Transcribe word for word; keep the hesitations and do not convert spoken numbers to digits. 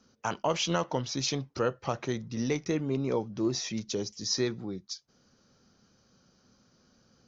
An optional Conversation Prep package deleted many of those features to save weight.